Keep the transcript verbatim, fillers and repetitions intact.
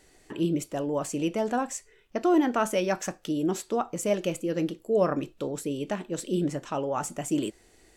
ihmisten luo siliteltäväksi, ja toinen taas ei jaksa kiinnostua ja selkeästi jotenkin kuormittuu siitä, jos ihmiset haluaa sitä silittää.